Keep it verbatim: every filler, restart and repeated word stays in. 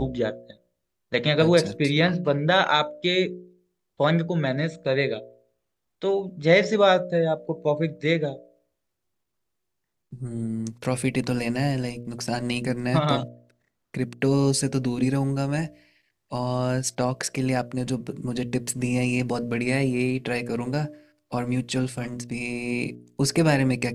डूब जाते हैं। लेकिन अगर वो अच्छा अच्छा। एक्सपीरियंस बंदा आपके फंड को मैनेज करेगा तो जाहिर सी बात है आपको प्रॉफिट देगा। हम्म प्रॉफिट ही तो लेना है, लाइक नुकसान नहीं करना है, तो हाँ। क्रिप्टो से तो दूर ही रहूँगा मैं। और स्टॉक्स के लिए आपने जो ब- मुझे टिप्स दिए हैं ये बहुत बढ़िया है, ये ही ट्राई करूँगा। और म्यूचुअल फंड्स भी, उसके बारे में क्या